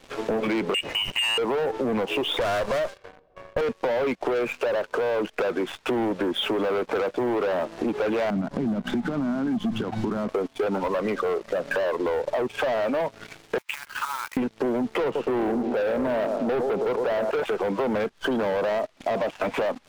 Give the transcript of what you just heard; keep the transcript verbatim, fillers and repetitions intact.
un libro, uno su Saba, e poi questa raccolta di studi sulla letteratura italiana e la psicoanalisi che ho curato insieme con l'amico Giancarlo Alfano, e che fa il punto su un tema molto importante, secondo me finora abbastanza